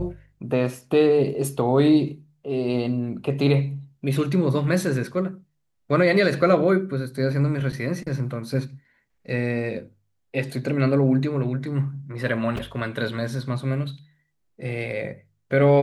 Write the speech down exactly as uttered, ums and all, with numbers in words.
Desde estoy en, ¿qué te diré? Mis últimos dos meses de escuela. Bueno, ya ni a la escuela voy, pues estoy haciendo mis residencias, entonces eh, estoy terminando lo último, lo último. Mi ceremonia es como en tres meses más o menos. Eh, pero